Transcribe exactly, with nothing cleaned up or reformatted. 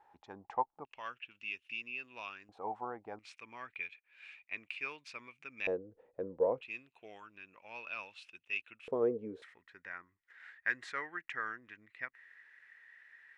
and took the part of the Athenian lines over against the market, and killed some of the men, and brought in corn and all else that they could find useful to them, and so returned and kept